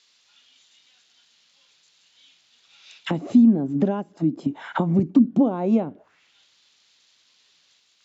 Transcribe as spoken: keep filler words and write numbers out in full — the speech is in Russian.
афина здравствуйте а вы тупая